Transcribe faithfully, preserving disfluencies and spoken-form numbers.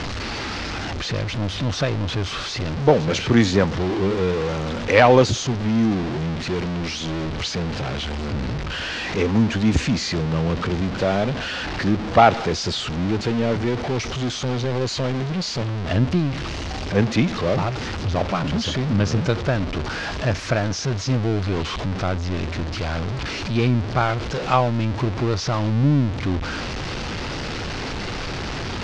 Percebes? Não, não sei, não sei o suficiente. Bom, mas por exemplo, ela subiu em termos de percentagem. É muito difícil não acreditar que parte dessa subida tenha a ver com as posições em relação à imigração. Antigo. Antigo, claro. claro. Mas, opa, mas, mas, entretanto, a França desenvolveu-se, como está a dizer aqui o Tiago, e em parte há uma incorporação muito